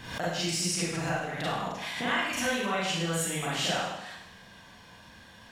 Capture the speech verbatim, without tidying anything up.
a Juicy Scoop with Heather McDonald. Now I can tell you why you should be listening to my show.